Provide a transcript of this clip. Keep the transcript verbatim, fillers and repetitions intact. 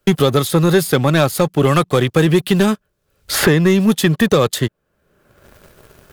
ପ୍ରଦର୍ଶନରେ ସେମାନେ ଆଶା ପୂରଣ କରିପାରିବେ କି ନା, ସେ ନେଇ ମୁଁ ଚିନ୍ତିତ ଅଛି।